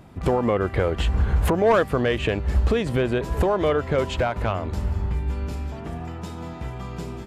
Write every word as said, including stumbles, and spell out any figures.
Thor Motor Coach. For more information, please visit thor motor coach dot com.